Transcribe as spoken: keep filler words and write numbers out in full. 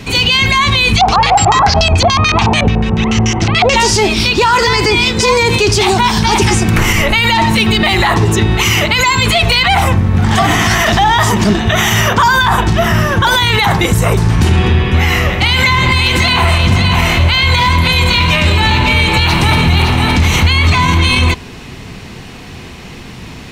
Evlenmeyecek. Yetişin. Yardım edin. Cinnet geçiriyor. Hadi kızım. Evlenmeyecek değil mi? Evlenmeyecek. Evlenmeyecek değil mi? Allah. Allah evlenmeyecek.